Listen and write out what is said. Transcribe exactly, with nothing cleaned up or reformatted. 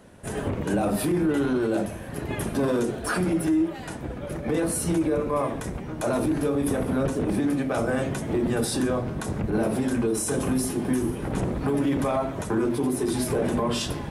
La ville de Trinité. Merci également à la ville de Rivière-Plate, ville du Marin et bien sûr la ville de Saint-Louis. Et puis n'oubliez pas, le tour c'est jusqu'à dimanche.